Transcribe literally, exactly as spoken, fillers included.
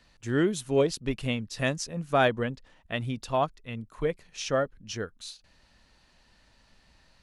Drew's voice became tense and vibrant, and he talked in quick, sharp jerks.